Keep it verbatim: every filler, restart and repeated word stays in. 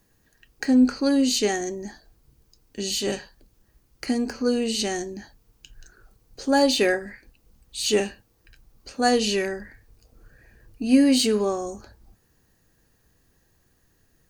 Conclusion, j, conclusion. Pleasure, j, pleasure. Usual,